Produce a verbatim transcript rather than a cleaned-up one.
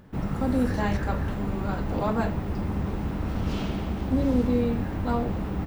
ก็ดีใจกับเธออะแต่ว่าแบบไม่รู้ดีเรา